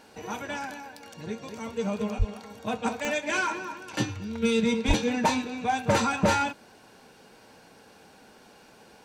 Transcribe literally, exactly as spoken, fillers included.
हाँ बेटा रिंकू काम दिखाओ थोड़ा और भक्त करे क्या मेरी बिगड़ी बंधना